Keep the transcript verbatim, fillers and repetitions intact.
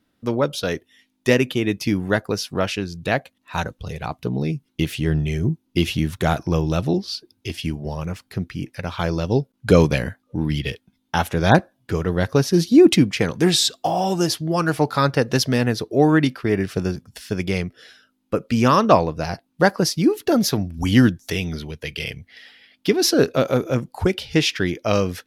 the website dedicated to Reckless Rush's deck, how to play it optimally. If you're new, if you've got low levels, if you want to compete at a high level, go there, read it. After that, go to Reckless's YouTube channel. There's all this wonderful content this man has already created for the for the game. But beyond all of that, Reckless, you've done some weird things with the game. Give us a, a, a quick history of